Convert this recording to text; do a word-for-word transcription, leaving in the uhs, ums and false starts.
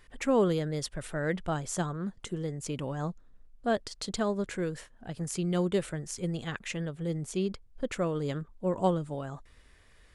Petroleum is preferred by some to linseed oil, but to tell the truth, I can see no difference in the action of linseed, petroleum, or olive oil.